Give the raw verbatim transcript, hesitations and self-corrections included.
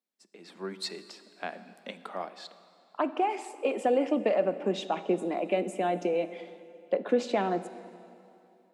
is rooted um, in Christ. I guess it's a little bit of a pushback, isn't it, against the idea that Christianity